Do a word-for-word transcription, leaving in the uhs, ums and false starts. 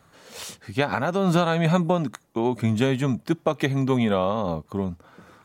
그게 안 하던 사람이 한번 어, 굉장히 좀 뜻밖의 행동이나 그런